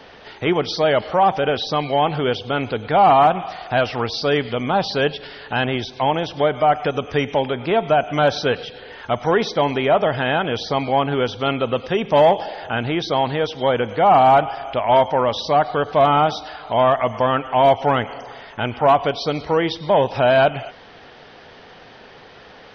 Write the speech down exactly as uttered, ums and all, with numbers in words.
He would say a prophet is someone who has been to God, has received a message, and he's on his way back to the people to give that message. A priest, on the other hand, is someone who has been to the people, and he's on his way to God to offer a sacrifice or a burnt offering. And prophets and priests both had